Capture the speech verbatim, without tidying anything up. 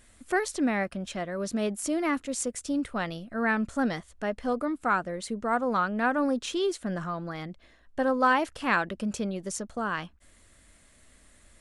First American cheddar was made soon after sixteen twenty around Plymouth by Pilgrim Fathers who brought along not only cheese from the homeland, but a live cow to continue the supply.